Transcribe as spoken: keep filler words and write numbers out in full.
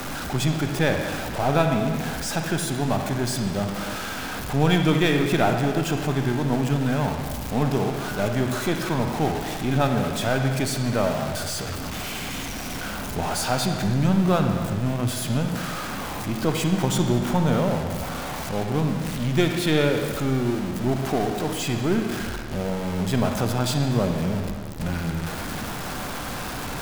고심 끝에 과감히 사표 쓰고 맡게 됐습니다. 부모님 덕에 이렇게 라디오도 접하게 되고 너무 좋네요. 오늘도 라디오 크게 틀어놓고 일하며 잘 듣겠습니다. 하셨어요. 와, 사십육 년간 운영을 하셨으면 이 떡집은 벌써 노포네요. 어, 그럼 이 대째 그 노포 떡집을 어, 이제 맡아서 하시는 거 아니에요? 네.